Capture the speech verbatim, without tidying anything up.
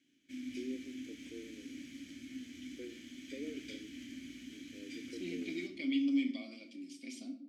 Sí, es un poco... Pues, todo diferente. O sea, yo creo sí, que... te digo que a mí no me invade la tristeza.